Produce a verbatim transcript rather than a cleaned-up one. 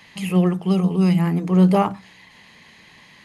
zorluklar oluyor yani burada.